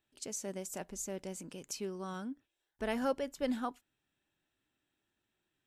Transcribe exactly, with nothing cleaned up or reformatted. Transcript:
just so this episode doesn't get too long. But I hope it's been helpful.